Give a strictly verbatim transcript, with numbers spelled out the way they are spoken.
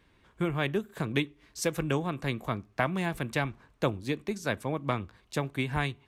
Huyện Hoài Đức khẳng định sẽ phấn đấu hoàn thành khoảng tám mươi hai phần trăm tổng diện tích giải phóng mặt bằng trong quý hai